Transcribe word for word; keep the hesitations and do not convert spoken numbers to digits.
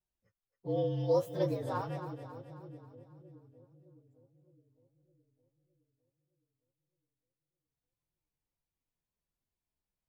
Mostra di esame.